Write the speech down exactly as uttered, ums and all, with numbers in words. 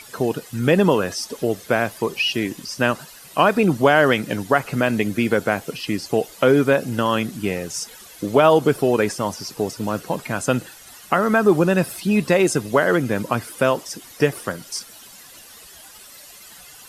called Minimalist or Barefoot shoes. Now, I've been wearing and recommending Vivo Barefoot shoes for over nine years, well before they started supporting my podcast. And I remember within a few days of wearing them, I felt different.